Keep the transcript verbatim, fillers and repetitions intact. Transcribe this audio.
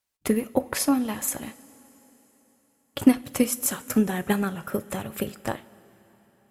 Du är också en läsare. Knäpptyst satt hon där bland alla kuddar och filtar.